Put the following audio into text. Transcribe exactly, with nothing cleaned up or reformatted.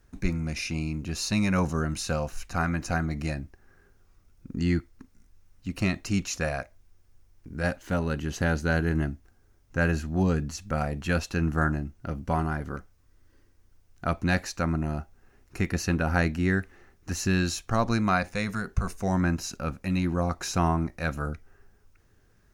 beeping machine, just singing over himself time and time again. You you can't teach that. That fella just has that in him. That is Woods by Justin Vernon of Bon Iver. Up next, I'm going to kick us into high gear. This is probably my favorite performance of any rock song ever.